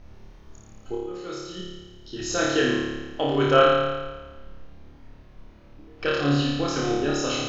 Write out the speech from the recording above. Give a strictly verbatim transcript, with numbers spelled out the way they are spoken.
Rossi, qui est cinquième en Bretagne. quatre-vingt-dix-huit points, c'est vraiment bien, sachant